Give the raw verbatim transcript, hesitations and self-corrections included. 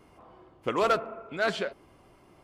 فالولد نشأ